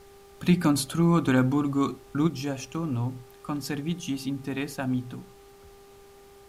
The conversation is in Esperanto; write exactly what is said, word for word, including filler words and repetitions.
Pri konstruo de la burgo Ruĝa Ŝtono konserviĝis interesa mito.